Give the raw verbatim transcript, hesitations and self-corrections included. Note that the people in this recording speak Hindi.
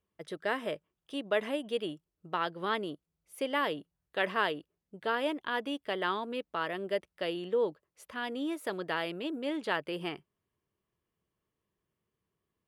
चुका है कि बढ़ईगिरी, बागवानी, सिलाई, कढ़ाई, गायन आदि कलाओं में पारंगत कई लोग स्थानीय समुदाय में मिल जाते हैं।